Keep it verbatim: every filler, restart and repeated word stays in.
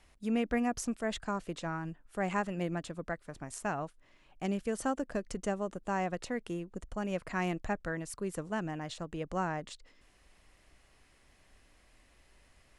You may bring up some fresh coffee, John, for I haven't made much of a breakfast myself, and if you'll tell the cook to devil the thigh of a turkey with plenty of cayenne pepper and a squeeze of lemon, I shall be obliged.